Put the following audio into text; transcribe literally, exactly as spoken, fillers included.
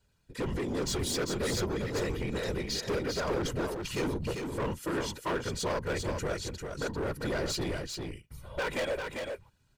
Convenience of seven banking and extended hours with Kim from First Arkansas Bank and Trust. Member F D I C. I get it, I get it.